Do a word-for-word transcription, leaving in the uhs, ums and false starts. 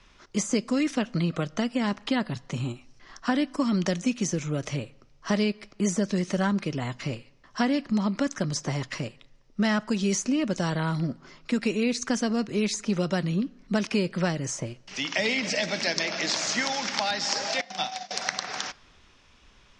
इससे कोई फर्क नहीं पड़ता कि आप क्या करते हैं। हर एक को हमदर्दी की जरूरत है, हर एक इज्जत और एहतराम के लायक है, हर एक मोहब्बत का मुस्तहिक है। मैं आपको ये इसलिए बता रहा हूँ क्योंकि एड्स का सबब एड्स की वबा नहीं बल्कि एक वायरस है। The AIDS epidemic is fueled by stigma.